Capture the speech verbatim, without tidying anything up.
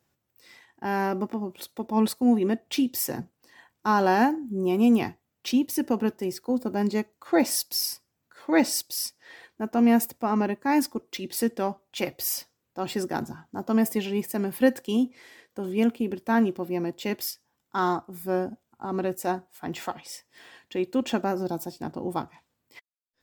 bo po, po polsku mówimy chipsy, ale nie, nie, nie. Chipsy po brytyjsku to będzie crisps, crisps. Natomiast po amerykańsku chipsy to chips, to się zgadza. Natomiast jeżeli chcemy frytki, to w Wielkiej Brytanii powiemy chips, a w Ameryce french fries. Czyli tu trzeba zwracać na to uwagę.